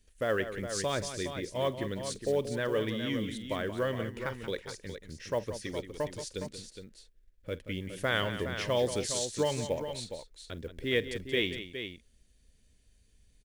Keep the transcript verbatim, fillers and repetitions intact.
very concisely the arguments ordinarily used by Roman Catholics in controversy with Protestants had been found in Charles's strongbox and appeared to be